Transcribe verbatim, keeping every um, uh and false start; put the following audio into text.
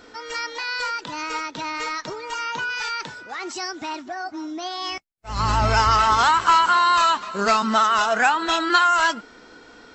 Rama, Rama,